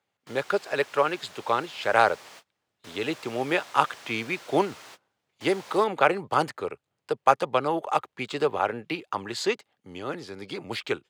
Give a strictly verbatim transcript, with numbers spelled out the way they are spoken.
مےٚ کھژ الیکٹرانکس دکانٕچ شرارت ییٚلہ تمو مےٚ اکھ ٹی وی کوٚن ییٚمۍ کٲم کرٕنۍ بنٛد کٔر تہٕ پتہٕ بنووُکھ اکھ پیچیدٕ وارنٹی عملہ سۭتۍ میٲنۍ زندگی مشکل۔